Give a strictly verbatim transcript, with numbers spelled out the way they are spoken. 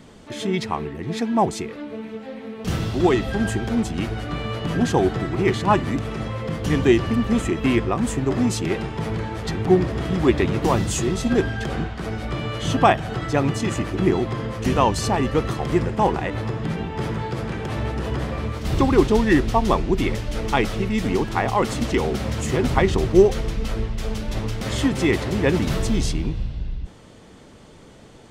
是一场人生冒险。不畏蜂群攻击，徒手捕猎鲨鱼，面对冰天雪地狼群的威胁，成功意味着一段全新的旅程，失败将继续停留，直到下一个考验的到来。周六周日傍晚五点，爱 T V 旅游台二七九全台首播《世界成人礼记行》。